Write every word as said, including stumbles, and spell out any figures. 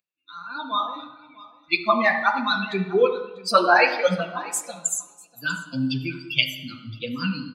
Aber wir kommen ja gerade mal mit dem Boot zur Leiche unserer Meisters, sagt Angelique Kästner und ihr Mann.